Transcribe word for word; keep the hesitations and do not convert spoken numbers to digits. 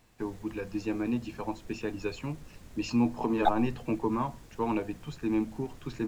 Et au bout de la deuxième année, différentes spécialisations. Mais sinon, première année, tronc commun, tu vois, on avait tous les mêmes cours, tous les